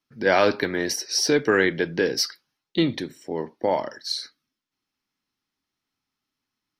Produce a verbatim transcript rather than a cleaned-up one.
The alchemists separate the disc into four parts.